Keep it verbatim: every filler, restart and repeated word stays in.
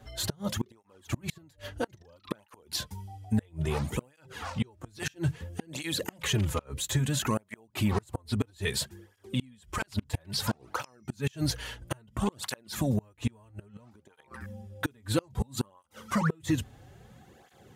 Start with your most recent and work backwards. Name the employer, your position, and use action verbs to describe your key responsibilities. Use present tense for current positions and past tense for work you are no longer doing. Good examples are promoted